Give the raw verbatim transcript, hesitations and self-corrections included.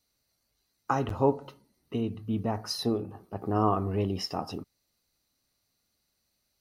I'd hoped they'd be back soon, but now I'm really starting.